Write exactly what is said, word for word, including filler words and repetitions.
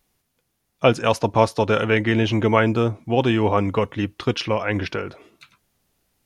Als erster Pastor der evangelischen Gemeinde wurde Johann Gottlieb Tritschler eingestellt.